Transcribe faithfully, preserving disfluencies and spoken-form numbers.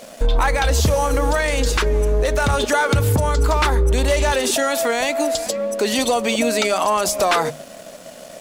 I gotta show them the range. They thought I was driving a foreign car. Do they got insurance for ankles? Cause you gon' be using your OnStar.